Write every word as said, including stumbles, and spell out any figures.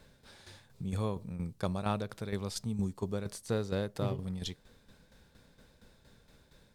mýho kamaráda, který vlastní můj koberec tečka cé zet a hmm. oni říkají,